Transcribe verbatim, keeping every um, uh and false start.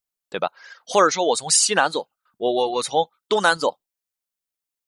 对吧？或者说我从西南走，我我我从东南走，